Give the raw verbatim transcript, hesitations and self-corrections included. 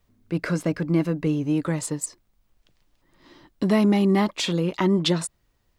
because they could never be the aggressors. They may naturally and just